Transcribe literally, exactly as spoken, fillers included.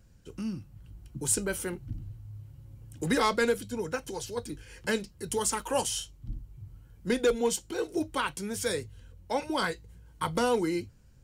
Mm. Osimbe film. Obi our benefit no. That was what it, and it was across. Me the most painful part. Ni say, omo I abanwe.